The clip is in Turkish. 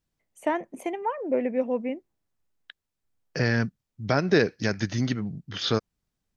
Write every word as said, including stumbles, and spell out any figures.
Sen senin var mı böyle bir hobin? Ee, Ben de ya dediğin gibi bu sıra